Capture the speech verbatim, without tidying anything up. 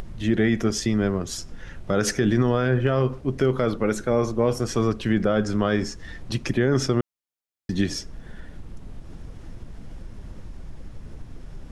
direito assim, né, mas parece que ali não é já o o teu caso, parece que elas gostam dessas atividades mais de criança, mesmo, se diz.